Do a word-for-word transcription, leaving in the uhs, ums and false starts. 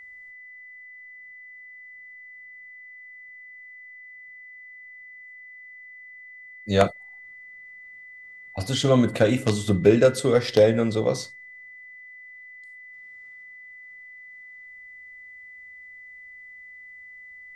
Ja. Hast du schon mal mit K I versucht, so Bilder zu erstellen und sowas?